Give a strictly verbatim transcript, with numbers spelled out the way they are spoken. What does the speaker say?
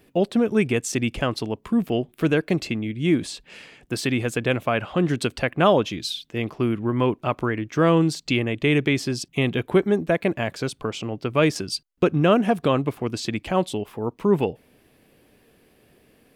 ultimately get City Council approval for their continued use. The city has identified hundreds of technologies. They include remote-operated drones, D N A databases, and equipment that can access personal devices, but none have gone before the City Council for approval.